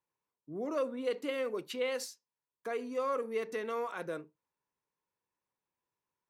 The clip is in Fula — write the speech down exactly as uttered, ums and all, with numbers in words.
wuro wi'eteengo Cees kayyoore wi'eteenoo Adan.